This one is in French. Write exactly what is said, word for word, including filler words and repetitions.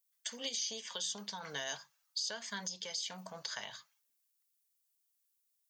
Tous les chiffres sont en heures, sauf indication contraire.